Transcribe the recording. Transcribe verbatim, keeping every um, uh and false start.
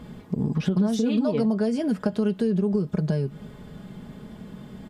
Что-то У нас же много магазинов, которые то и другое продают.